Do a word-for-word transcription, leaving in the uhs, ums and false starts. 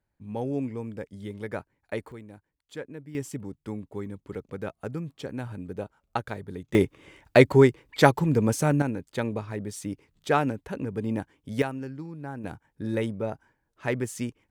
ꯃꯑꯣꯡꯂꯣꯝꯗ ꯌꯦꯡꯂꯒ ꯑꯩꯈꯣꯏꯅ ꯆꯠꯅꯕꯤ ꯑꯁꯤꯕꯨ ꯇꯨꯡ ꯀꯣꯏꯅ ꯄꯨꯔꯛꯄꯗ ꯑꯗꯨꯝ ꯆꯠꯅꯍꯟꯕꯗ ꯑꯀꯥꯏꯕ ꯂꯩꯇꯦ꯫ ꯑꯩꯈꯣꯏ ꯆꯥꯛꯈꯨꯝꯗ ꯃꯁꯥ ꯅꯥꯟꯅ ꯆꯪꯕ ꯍꯥꯏꯕꯁꯤ ꯆꯥꯅ ꯊꯛꯅꯕꯅꯤꯅ ꯌꯥꯝꯅ ꯂꯨ ꯅꯥꯟꯅ ꯂꯩꯕ ꯍꯥꯏꯕꯁꯤ